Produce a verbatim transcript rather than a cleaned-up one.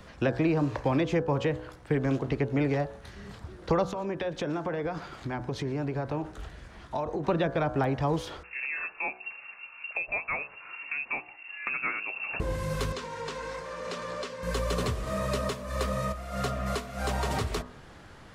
Luckily हम पौने छः पहुँचे, फिर भी हमको टिकट मिल गया है। थोड़ा सौ मीटर चलना पड़ेगा, मैं आपको सीढ़ियाँ दिखाता हूँ, और ऊपर जाकर आप लाइट हाउस।